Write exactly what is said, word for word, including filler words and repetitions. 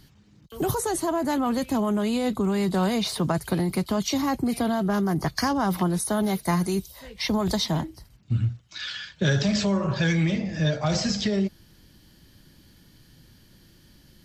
نخست از همه در مورد توانایی گروه داعش صحبت کنید که تا چه حد میتونه به منطقه و افغانستان یک تهدید شمرده شود. Thanks for having me. ISIS که